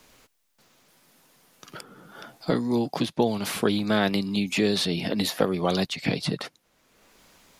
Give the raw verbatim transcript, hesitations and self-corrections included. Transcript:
O'Rourke was born a free man in New Jersey and is very well educated.